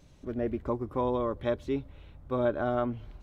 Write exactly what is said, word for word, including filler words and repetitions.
with maybe Coca-Cola or Pepsi, but um,